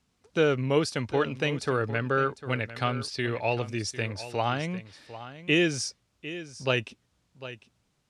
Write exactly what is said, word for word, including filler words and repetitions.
The most important thing to remember when it comes to all of these things flying is is like like